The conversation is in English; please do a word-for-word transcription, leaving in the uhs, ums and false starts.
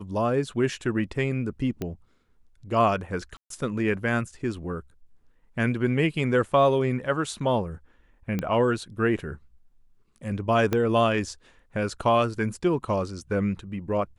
of lies wish to retain the people, God has constantly advanced his work, and been making their following ever smaller, and ours greater, and by their lies has caused and still causes them to be brought